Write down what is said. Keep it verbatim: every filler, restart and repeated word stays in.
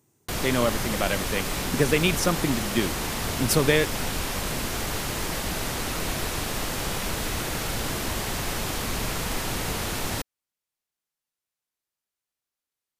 They know everything about everything because they need something to do. And so they're...